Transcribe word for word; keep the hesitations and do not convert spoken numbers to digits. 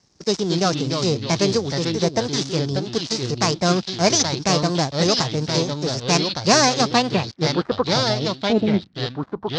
最新民调显示，百分之五十四的登记选民不支持拜登，而力挺拜登的只有百分之四十三。然而要翻转也不是不可能，拜登也不是不可能。